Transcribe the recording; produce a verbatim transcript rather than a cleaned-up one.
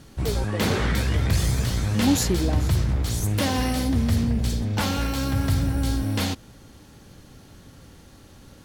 Musiiland.